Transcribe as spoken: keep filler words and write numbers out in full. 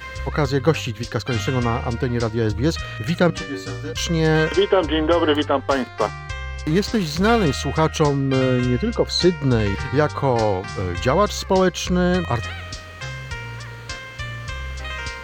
okazję gościć Witka Skoniecznego na antenie Radia S B S. Witam Ciebie serdecznie. Witam, dzień dobry, witam Państwa. Jesteś znany słuchaczom nie tylko w Sydney jako działacz społeczny, art-